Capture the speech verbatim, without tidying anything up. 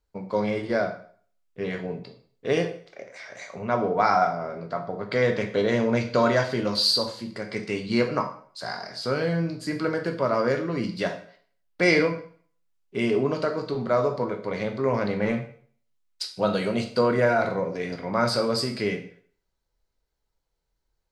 con, con ella eh, juntos. Eh, es una bobada, no, tampoco es que te esperes una historia filosófica que te lleve, no, o sea, eso es simplemente para verlo y ya. Pero eh, uno está acostumbrado, por, por ejemplo, los animes, cuando hay una historia ro- de romance o algo así, que